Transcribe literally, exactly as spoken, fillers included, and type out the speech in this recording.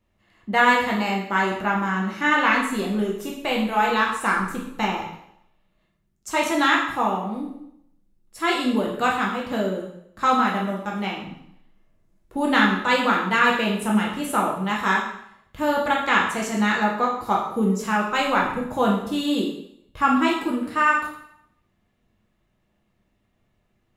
ได้คะแนนไปประมาณห้าล้านเสียงหรือคิดเป็นร้อยละสามสิบแปดชัยชนะของไช่อิงเหวินก็ทำให้เธอเข้ามาดำรงตำแหน่งผู้นำไต้หวันได้เป็นสมัยที่สองนะคะเธอประกาศชัยชนะแล้วก็ขอบคุณชาวไต้หวันทุกคนที่ทำให้คุณค่า